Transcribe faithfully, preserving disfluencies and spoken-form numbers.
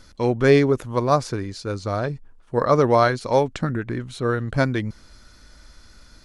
Obey with velocity, says I, for otherwise alternatives are impending.